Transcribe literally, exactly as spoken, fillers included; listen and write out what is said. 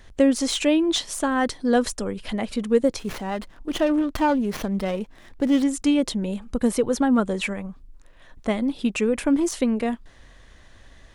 There is a strange, sad love story connected with it, he said, which I will tell you some day, but it is dear to me because it was my mother's ring. Then he drew it from his finger